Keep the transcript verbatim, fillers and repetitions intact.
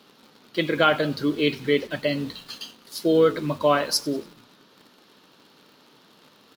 Kindergarten through eighth grade attend Fort McCoy School.